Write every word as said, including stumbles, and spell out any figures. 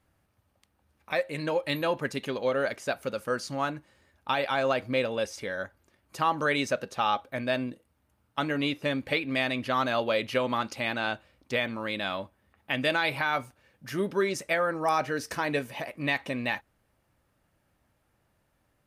I in no in no particular order except for the first one. I, I like made a list here. Tom Brady's at the top, and then underneath him, Peyton Manning, John Elway, Joe Montana, Dan Marino. And then I have Drew Brees, Aaron Rodgers kind of neck and neck.